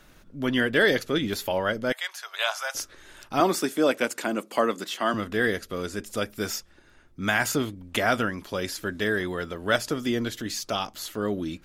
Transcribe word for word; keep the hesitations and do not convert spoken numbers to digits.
when you're at Dairy Expo, you just fall right back into it. Yeah. That's, I honestly feel like that's kind of part of the charm of Dairy Expo is it's like this massive gathering place for dairy where the rest of the industry stops for a week.